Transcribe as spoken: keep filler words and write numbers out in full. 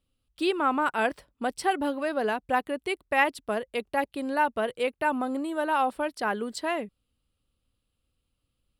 की Mamaearth मच्छर भगबयवला प्राकृतिक पैच पर एकटा किनला पर एकटा मँगनी बला ऑफर चालू छै?